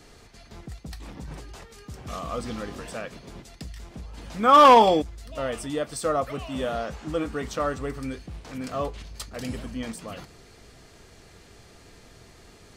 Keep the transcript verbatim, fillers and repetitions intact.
Uh, I was getting ready for attack. No! Alright, so you have to start off with the uh, limit break charge, wait from the... And then, oh, I didn't get the D M slide.